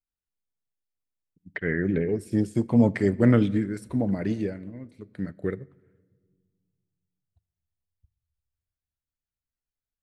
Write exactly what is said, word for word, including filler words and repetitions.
Increíble, ¿eh? Sí, es como que, bueno, el- es como amarilla, ¿no? Es lo que me acuerdo.